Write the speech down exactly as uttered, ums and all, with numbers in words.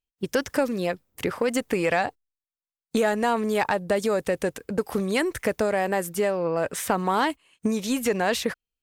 И тут ко мне приходит Ира, и она мне отдает этот документ, который она сделала сама, не видя наших